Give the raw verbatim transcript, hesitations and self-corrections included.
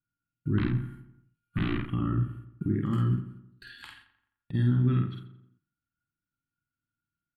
re, R, rearm, and I'm gonna